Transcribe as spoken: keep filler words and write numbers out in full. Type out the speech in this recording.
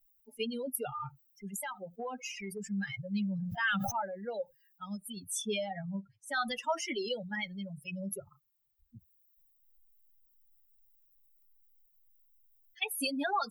肥牛卷，就是下火锅吃，就是买的那种很大块的肉，然后自己切，然后像在超市里也有卖的那种肥牛卷，还行，挺好